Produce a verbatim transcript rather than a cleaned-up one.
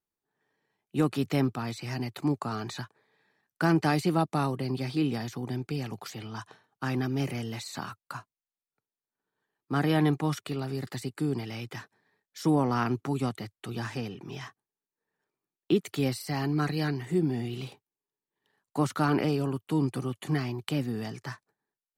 Joki tempaisi hänet mukaansa, kantaisi vapauden ja hiljaisuuden pieluksilla aina merelle saakka. Mariannen poskilla virtasi kyyneleitä, suolaan pujotettuja helmiä. Itkiessään Marianne hymyili. Koskaan ei ollut tuntunut näin kevyeltä,